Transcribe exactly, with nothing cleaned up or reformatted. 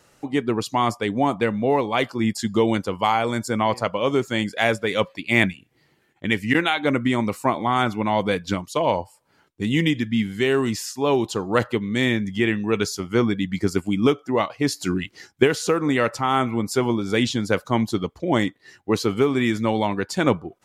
get the response they want, they're more likely to go into violence and all type of other things as they up the ante. And if you're not going to be on the front lines when all that jumps off, then you need to be very slow to recommend getting rid of civility. Because if we look throughout history, there certainly are times when civilizations have come to the point where civility is no longer tenable.